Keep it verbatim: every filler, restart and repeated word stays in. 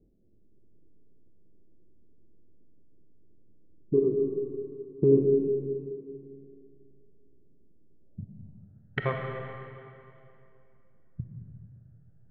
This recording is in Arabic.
مم. مم. آه.